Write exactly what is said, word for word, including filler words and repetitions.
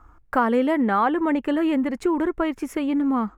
காலையில நாலு மணிக்கெல்லாம் எந்திரிச்சு உடற்பயிற்சி செய்யணுமா?